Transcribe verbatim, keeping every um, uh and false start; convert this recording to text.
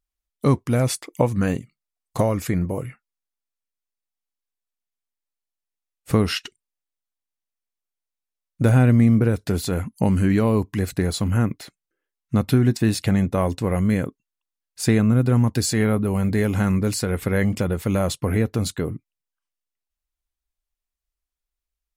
Uppläst av mig, Carl Finnborg. Först. Det här är min berättelse om hur jag upplevt det som hänt. Naturligtvis kan inte allt vara med. Senare dramatiserade och en del händelser är förenklade för läsbarhetens skull.